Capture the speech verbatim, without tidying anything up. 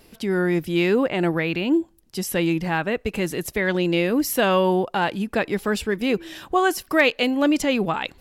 Do a review and a rating, just so you'd have it, because it's fairly new. So uh, you got your first review. Well, it's great. And let me tell you why.